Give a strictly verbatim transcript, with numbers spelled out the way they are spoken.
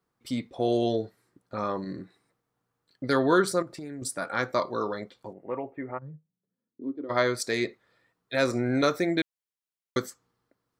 P poll, um, there were some teams that I thought were ranked a little too high. You look at Ohio State, it has nothing to do with